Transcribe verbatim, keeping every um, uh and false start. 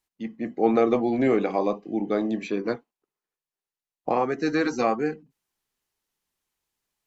İp ip onlarda bulunuyor öyle halat, urgan gibi şeyler. Ahmet'e deriz abi.